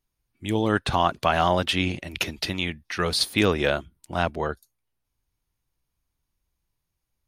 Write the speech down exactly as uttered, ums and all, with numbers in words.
Mueller taught biology and continued "Drosophila" lab work.